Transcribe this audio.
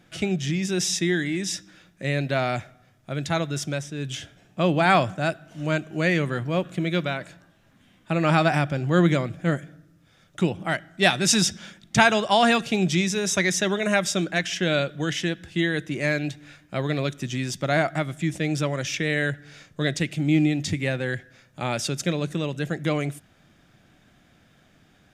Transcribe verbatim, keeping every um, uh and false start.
King Jesus series, and uh, I've entitled this message, oh wow, that went way over. Well, can we go back? I don't know how that happened. Where are we going? All right, cool. All right, yeah, this is titled All Hail King Jesus. Like I said, we're going to have some extra worship here at the end. Uh, we're going to look to Jesus, but I have a few things I want to share. We're going to take communion together, uh, so it's going to look a little different going